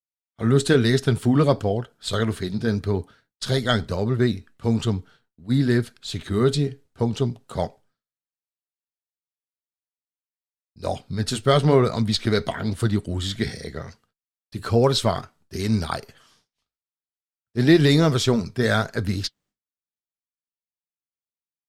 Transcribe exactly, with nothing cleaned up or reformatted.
Har du lyst til at læse den fulde rapport, så kan du finde den på w w w punktum we live security punktum com. Nå, men til spørgsmålet, om vi skal være bange for de russiske hackere. Det korte svar, det er nej. Den lidt længere version, det er, at vi ikke